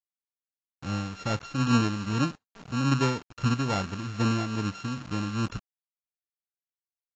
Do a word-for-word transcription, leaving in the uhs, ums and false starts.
e, şarkısını dinleyelim diyorum. Bunun bir de klibi vardır izlemeyenler için. Yani YouTube